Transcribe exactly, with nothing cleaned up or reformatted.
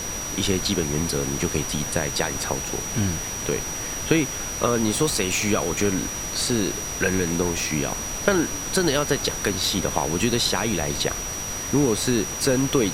一些基本原则，你就可以自己在家里操作。嗯，对。所以呃，你说谁需要？我觉得是人人都需要。但真的要再讲更细的话，我觉得狭义来讲，如果是针对